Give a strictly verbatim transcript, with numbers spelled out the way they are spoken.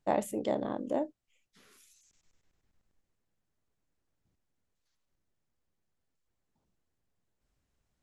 dersin genelde?